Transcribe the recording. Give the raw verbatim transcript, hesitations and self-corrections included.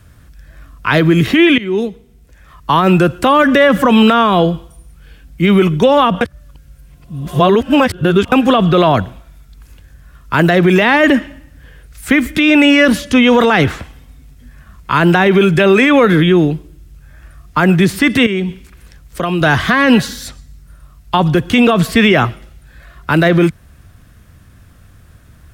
I will heal you. On the third day from now, you will go up to the temple of the Lord. And I will add fifteen years to your life. And I will deliver you and the city from the hands of the king of Syria. And I will